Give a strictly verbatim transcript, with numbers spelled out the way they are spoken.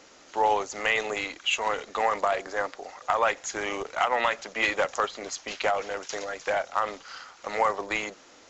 role is mainly showing, going by example. I like to, I don't like to be that person to speak out and everything like that. I'm, I'm more of a lead